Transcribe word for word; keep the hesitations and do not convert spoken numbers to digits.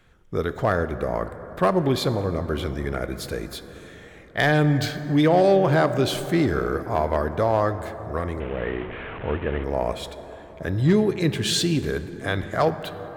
that acquired a dog, probably similar numbers in the United States. And we all have this fear of our dog running away or getting lost. And you interceded and helped